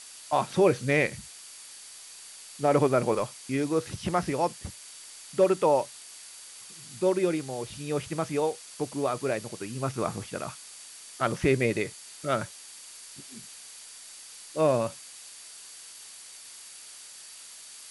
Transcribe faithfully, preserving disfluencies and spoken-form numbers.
あ、そうですね。なるほど、なるほど。優遇しますよ。ドルと、ドルよりも信用してますよ。僕はぐらいのこと言いますわ。そしたら。あの、声明で。うん。うん。